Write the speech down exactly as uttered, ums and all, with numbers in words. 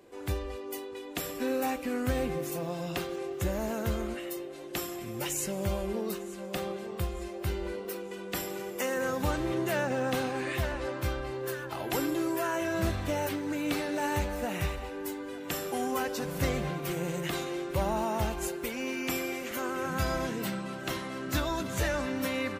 Like a rainfall down my soul, and I wonder, I wonder why you look at me like that. What you thinking? What's behind? Don't tell me,